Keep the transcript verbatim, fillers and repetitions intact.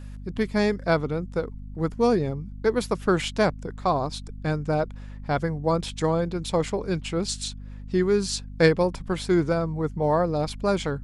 it became evident that with William, it was the first step that cost, and that, having once joined in social interests, he was able to pursue them with more or less pleasure.